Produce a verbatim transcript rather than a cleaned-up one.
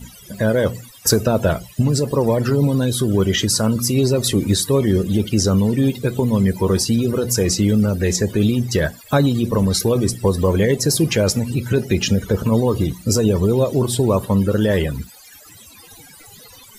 РФ. Цитата. «Ми запроваджуємо найсуворіші санкції за всю історію, які занурюють економіку Росії в рецесію на десятиліття, а її промисловість позбавляється сучасних і критичних технологій», заявила Урсула фон дер Ляєн.